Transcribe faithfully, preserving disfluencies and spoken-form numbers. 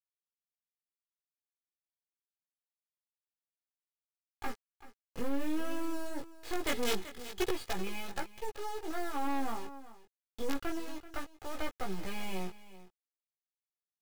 うーん、そうですね、好きでしたね。だけど、まあ、田舎の学校だったので、